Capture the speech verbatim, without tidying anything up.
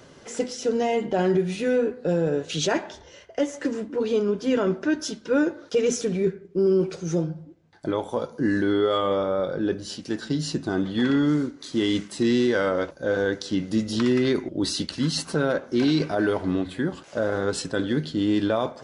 Exceptionnel dans le vieux euh, Figeac. Est-ce que vous pourriez nous dire un petit peu quel est ce lieu où nous nous trouvons ? Alors, le, euh, la bicycletterie, c'est un lieu qui a été, euh, euh, qui est dédié aux cyclistes et à leur monture. Euh, c'est un lieu qui est là pour